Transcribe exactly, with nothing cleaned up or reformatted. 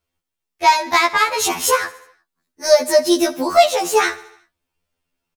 干巴巴的傻笑，恶作剧就不会生效。